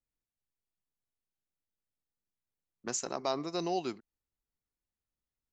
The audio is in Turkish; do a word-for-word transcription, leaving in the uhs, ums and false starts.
Mesela bende de ne oluyor?